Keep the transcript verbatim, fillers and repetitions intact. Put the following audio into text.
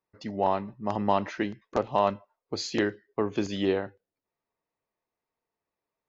Diwan, Mahamantri, Pradhan, Wazir or Vizier.